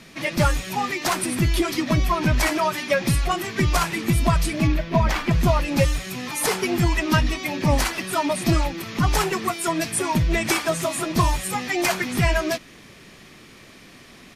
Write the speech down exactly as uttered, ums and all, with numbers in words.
Get done. All he wants is to kill you in front of an audience, while everybody is watching in the party applauding it. Sitting nude in my living room, it's almost noon. I wonder what's on the tube, maybe they'll sell some booze. Serving every gentleman.